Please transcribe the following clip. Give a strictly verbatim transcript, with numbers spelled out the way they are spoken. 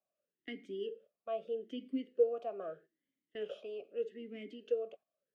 Ydy, mae hi'n digwydd bod yma, felly rydw i wedi dod